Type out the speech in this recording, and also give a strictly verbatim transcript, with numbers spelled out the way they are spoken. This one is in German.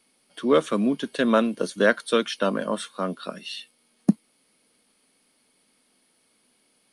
Tour vermutete man, das Werkzeug stamme aus Frankreich.